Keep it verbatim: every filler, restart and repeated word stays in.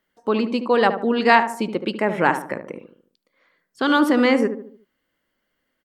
político La Pulga, si te picas, ráscate. Son once meses